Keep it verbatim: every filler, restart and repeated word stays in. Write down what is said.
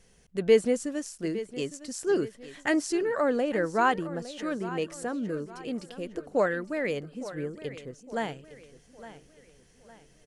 The business of a sleuth is to sleuth, and sooner or later Roddy must surely make some move to indicate the quarter wherein his real interests lay.